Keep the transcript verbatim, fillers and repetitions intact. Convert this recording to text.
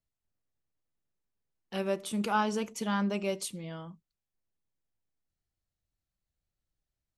Evet, çünkü Isaac trende geçmiyor.